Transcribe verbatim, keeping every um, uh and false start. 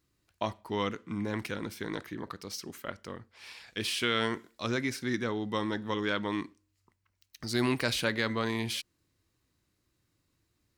akkor nem kellene félni a klímakatasztrófától. És az egész videóban, meg valójában az ő munkásságában is